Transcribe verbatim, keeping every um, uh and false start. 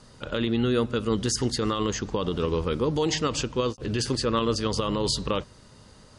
eliminują pewną dysfunkcjonalność układu drogowego, bądź na przykład dysfunkcjonalność związaną z brakiem